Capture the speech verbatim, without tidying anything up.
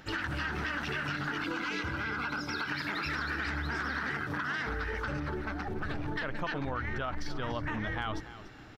Got a couple more ducks still up in the house.